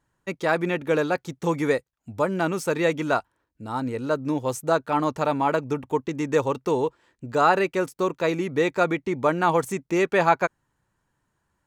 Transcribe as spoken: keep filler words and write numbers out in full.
ಮನೆ ಕ್ಯಾಬಿನೆಟ್ಗಳೆಲ್ಲ ಕಿತ್ಹೋಗಿವೆ, ಬಣ್ಣನೂ ಸರ್ಯಾಗಿಲ್ಲ. ನಾನ್ ಎಲ್ಲದ್ನೂ ಹೊಸ್ದಾಗ್ ಕಾಣೋ ಥರ ಮಾಡಕ್ ದುಡ್ಡ್ ಕೊಟ್ಟಿದ್ದಿದ್ದೇ ಹೊರ್ತು ಗಾರೆ ಕೆಲ್ಸ್ದೋರ್ ಕೈಲಿ ಬೇಕಾಬಿಟ್ಟಿ ಬಣ್ಣ ಹೊಡ್ಸಿ ತೇಪೆ ಹಾಕಕ್